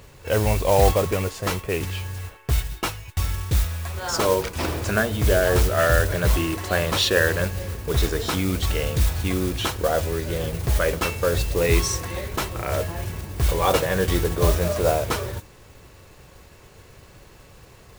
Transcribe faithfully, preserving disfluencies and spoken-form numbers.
Everyone's all got to be on the same page. So tonight you guys are going to be playing Sheridan, which is a huge game, huge rivalry game, fighting for first place. Uh, a lot of energy that goes into that.